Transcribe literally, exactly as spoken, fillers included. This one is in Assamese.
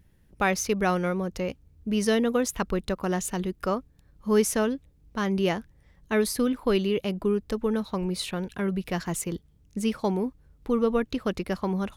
পাৰ্চি ব্ৰাউনৰ মতে, বিজয়নগৰ স্থাপত্যকলা চালুক্য, হৈসল, পাণ্ডিয়া আৰু চোল শৈলীৰ এক গুৰুত্বপূৰ্ণ সংমিশ্ৰণ আৰু বিকাশ আছিল, যিসমূহ পূৰ্বৱৰ্তী শতিকাসমূহত